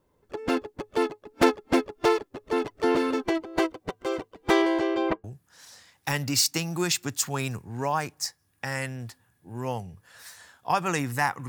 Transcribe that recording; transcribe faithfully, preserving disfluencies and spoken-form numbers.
And distinguish between right and wrong. I believe that